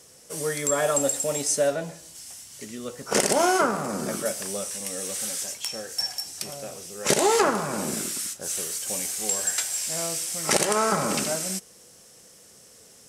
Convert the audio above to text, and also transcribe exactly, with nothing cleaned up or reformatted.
Were you right on the twenty-seven? Did you look at that? I forgot to look when we were looking at that chart. See if that was the right chart. Or if it was twenty-four. No, it was twenty-seven.